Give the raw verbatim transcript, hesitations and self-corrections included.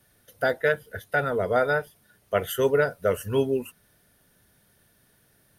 Les taques estan elevades per sobre dels núvols.